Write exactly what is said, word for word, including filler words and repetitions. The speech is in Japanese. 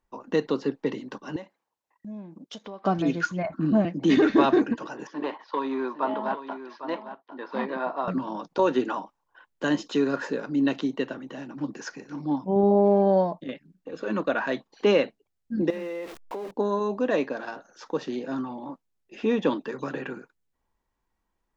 レッド・ゼッペリンとかね、うん、ちょっとわかんないですね。うんはい、ディープ・パープルとかですね、そういうバンドがあったんですね。でそれがあの当時の男子中学生はみんな聴いてたみたいなもんですけれども、おえでそういうのから入って、で高校ぐらいから少しあのフュージョンと呼ばれる